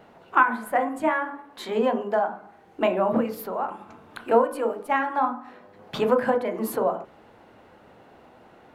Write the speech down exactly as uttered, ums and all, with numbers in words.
二十三家直营的美容会所，有九家呢皮肤科诊所。